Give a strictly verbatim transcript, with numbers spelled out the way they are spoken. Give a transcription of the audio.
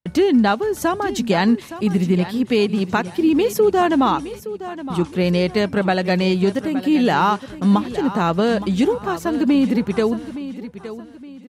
නව සමාජිකයන් ඉදිරි දින කිහිපයේදී පත් කිරීමේ සූදානමක්. යුක්‍රේනයට ප්‍රබල ගණයේ යුද ටැංකියලා මහජනතාව යුරෝපා සංගමයේ ඉදිරිපිට